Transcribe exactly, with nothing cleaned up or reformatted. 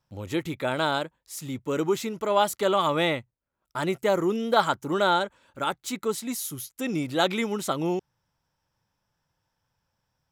म्हज्या ठिकाणार स्लीपर बशीन प्रवास केलो हांवें, आनी त्या रुंद हांतरुणार रातची कसली सुस्त न्हीद लागली म्हूण सांगूं.